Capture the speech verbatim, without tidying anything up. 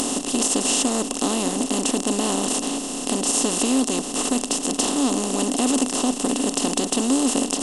A piece of sharp iron entered the mouth and severely pricked the tongue whenever the culprit attempted to move it.